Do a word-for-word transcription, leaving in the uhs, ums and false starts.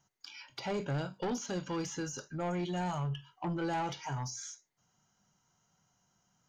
Tabor also voices Laurie Loud on The Loud House.